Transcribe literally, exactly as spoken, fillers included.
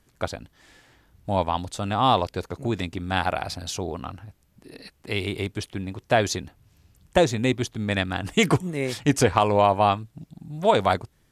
pikkasen muovaa, mutta se on ne aallot, jotka kuitenkin määrää sen suunnan. Et, et ei, ei pysty niin kuin täysin, täysin ei pysty menemään niin kuin niin itse haluaa, vaan voi vaikuttaa.